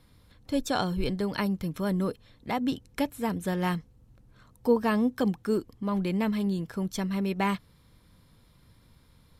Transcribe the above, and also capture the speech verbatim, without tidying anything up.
thuê trọ ở huyện Đông Anh, thành phố Hà Nội đã bị cắt giảm giờ làm. Cố gắng cầm cự mong đến năm hai nghìn không trăm hai mươi ba,